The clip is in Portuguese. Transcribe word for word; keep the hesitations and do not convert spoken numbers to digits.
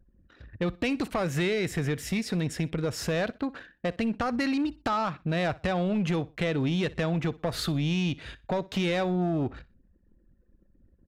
Eu tento fazer esse exercício, nem sempre dá certo, é tentar delimitar, né, até onde eu quero ir, até onde eu posso ir, qual que é o...